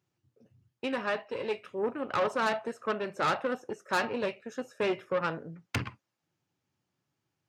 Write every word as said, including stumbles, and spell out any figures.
Innerhalb der Elektroden und außerhalb des Kondensators ist kein elektrisches Feld vorhanden.